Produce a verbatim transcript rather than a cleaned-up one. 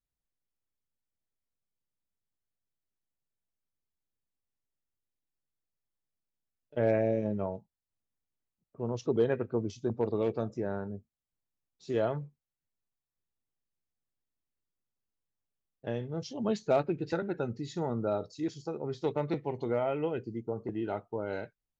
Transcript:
Eh, no, conosco bene perché ho vissuto in Portogallo tanti anni. Sì, eh? Eh, non sono mai stato, mi piacerebbe tantissimo andarci. Io sono stato- ho vissuto tanto in Portogallo e ti dico anche lì l'acqua è